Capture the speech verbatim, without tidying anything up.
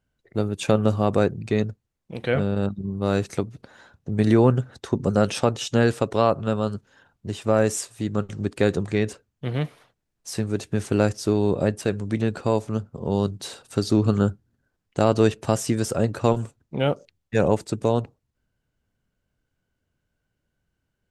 Dann wird schon noch arbeiten gehen. Okay. Ähm, weil ich glaube, eine Million tut man dann schon schnell verbraten, wenn man nicht weiß, wie man mit Geld umgeht. Mhm. Deswegen würde ich mir vielleicht so ein, zwei Immobilien kaufen und versuchen, dadurch passives Einkommen Ja. hier aufzubauen.